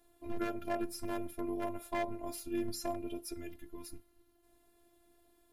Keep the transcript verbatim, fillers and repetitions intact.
Nun werden traditionell verlorene Farben aus Lehm, Sand oder Zement gegossen.